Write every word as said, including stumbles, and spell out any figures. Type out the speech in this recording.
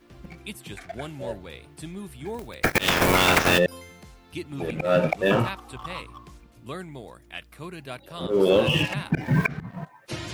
It's just one more way to move your way. Get moving with Tap to Pay. Learn more at coda dot com slash tap.